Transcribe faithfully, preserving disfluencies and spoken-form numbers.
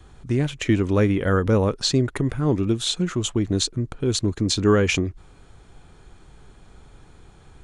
The attitude of Lady Arabella seemed compounded of social sweetness and personal consideration.